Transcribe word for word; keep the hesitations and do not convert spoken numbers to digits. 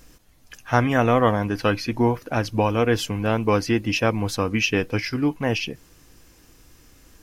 همین الان راننده تاکسی گفت از بالا رسوندن بازی دیشب مساوی شه تا شلوغ نشه.